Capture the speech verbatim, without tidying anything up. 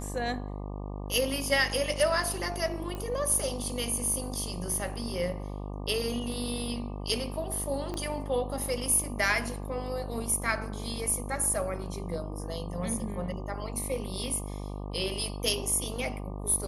Ele já... Ele, eu acho ele até muito inocente nesse sentido, sabia? Ele, ele confunde um pouco a felicidade com o estado de excitação ali, digamos, né? Então, assim, uhum. quando ele tá muito feliz, ele tem sim o costume